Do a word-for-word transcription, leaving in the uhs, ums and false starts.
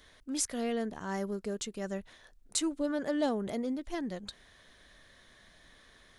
Miss Grayle and I will go together, two women alone and independent.